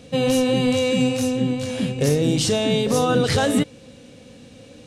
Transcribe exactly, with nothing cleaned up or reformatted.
ای شیب الخزی